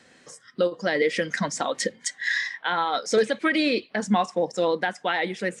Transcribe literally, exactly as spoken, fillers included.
localization consultant. Uh, so it's a pretty a mouthful. So that's why I usually